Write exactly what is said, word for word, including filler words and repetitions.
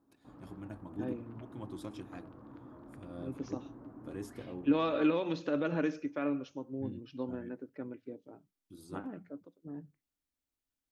ياخد منك مجهود ايوه وممكن ما توصلش لحاجه. ف... انت ف... صح. فريسك اللي او. هو اللي هو مستقبلها ريسكي فعلا، مش مضمون، مم. مش ضامن انها ايوه تتكمل فيها فعلا. بالظبط. معاك، اتفق معاك.